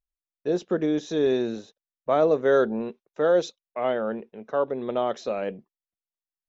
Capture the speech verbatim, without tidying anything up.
This produces biliverdin, ferrous iron and carbon monoxide.